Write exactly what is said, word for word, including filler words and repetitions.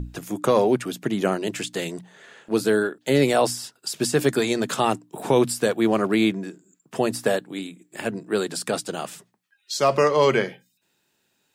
to Foucault, which was pretty darn interesting. Was there anything else specifically in the Kant quotes that we want to read, points that we hadn't really discussed enough? Sapere aude.